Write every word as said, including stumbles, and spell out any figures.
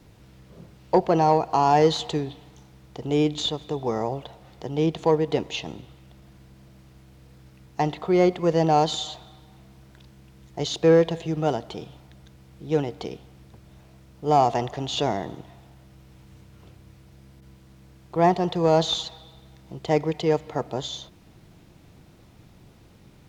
open our eyes to the needs of the world, the need for redemption, and create within us a spirit of humility, unity, love, and concern. Grant unto us integrity of purpose,